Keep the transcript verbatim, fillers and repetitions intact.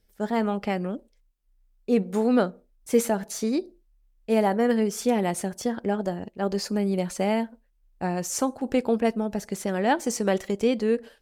vraiment canon. Et boum, c'est sorti. Et elle a même réussi à la sortir lors de, lors de son anniversaire, euh, sans couper complètement, parce que c'est un leurre, c'est se maltraiter de